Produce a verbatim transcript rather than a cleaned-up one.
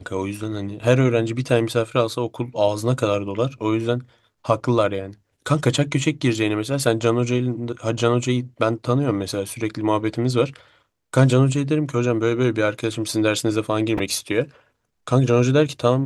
O yüzden hani her öğrenci bir tane misafir alsa okul ağzına kadar dolar. O yüzden haklılar yani. Kanka kaçak göçek gireceğini mesela sen Can Hoca'yı ha, Can Hoca'yı ben tanıyorum mesela sürekli muhabbetimiz var. Kanka Can Hoca'ya derim ki hocam böyle böyle bir arkadaşım sizin dersinizde falan girmek istiyor. Kanka Can Hoca der ki tamam